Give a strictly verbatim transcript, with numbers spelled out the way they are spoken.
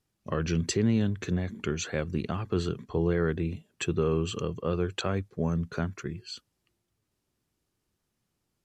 Argentinian connectors have the opposite polarity to those of other Type one countries.